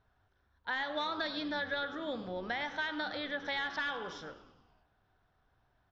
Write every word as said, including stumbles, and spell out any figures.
I want in the room. My hand is here.